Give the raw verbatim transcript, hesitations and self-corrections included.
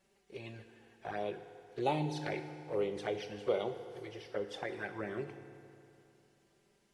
in uh, landscape orientation as well. Let me just rotate that round.